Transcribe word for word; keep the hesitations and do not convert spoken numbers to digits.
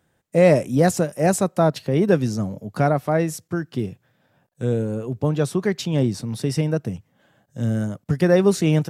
É, e essa, essa tática aí da visão, o cara faz por quê? Uh, o Pão de Açúcar tinha isso, não sei se ainda tem. Uh, porque daí você entra